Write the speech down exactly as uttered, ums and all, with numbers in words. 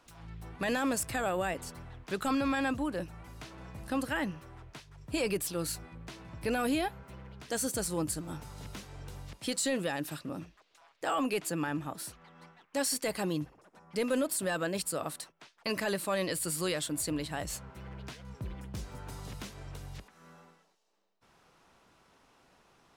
Mein Name ist Kara White. Willkommen in meiner Bude. Kommt rein. Hier geht's los. Genau hier, das ist das Wohnzimmer. Hier chillen wir einfach nur. Darum geht's in meinem Haus. Das ist der Kamin. Den benutzen wir aber nicht so oft. In Kalifornien ist es so ja schon ziemlich heiß.